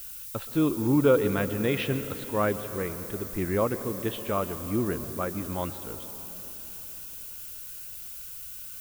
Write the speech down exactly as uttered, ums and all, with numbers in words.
A still ruder imagination ascribes rain to the periodical discharge of urine by these monsters.